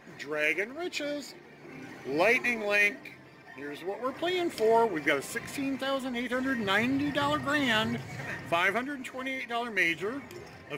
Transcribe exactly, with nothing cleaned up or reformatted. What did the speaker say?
Dragon Riches, Lightning Link. Here's what we're playing for. We've got a sixteen thousand eight hundred ninety dollar grand, five hundred twenty-eight dollar major, a